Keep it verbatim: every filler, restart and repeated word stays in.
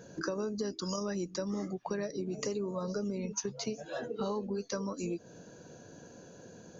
bikaba byatuma bahitamo gukora ibitari bubangamire inshuti aho guhitamo ibikaze